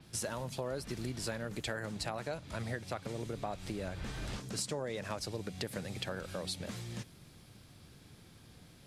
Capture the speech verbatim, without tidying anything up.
This is Alan Flores, the lead designer of Guitar Hero Metallica. I'm here to talk a little bit about the, uh, the story and how it's a little bit different than Guitar Hero Aerosmith.